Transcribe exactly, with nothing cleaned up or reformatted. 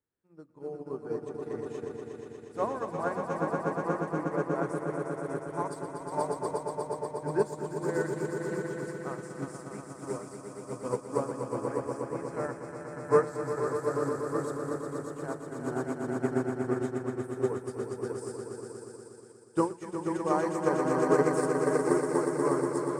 The goal of education. So I'll remind you of the verse we read last week of the Apostle Paul, and this is where he teaches us, he speaks to us about running the race. These are verses, First Corinthians chapter nine, beginning in verse twenty-four. It says this: Don't you realize that in the race everyone runs,